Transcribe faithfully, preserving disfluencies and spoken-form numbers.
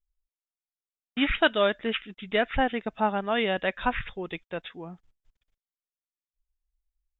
Dies verdeutlicht die derzeitige Paranoia der Castro-Diktatur.